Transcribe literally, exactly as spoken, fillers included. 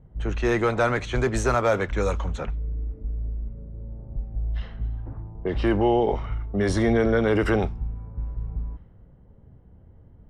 Türkiye'ye göndermek için de bizden haber bekliyorlar komutanım. Peki bu Mezgin denilen herifin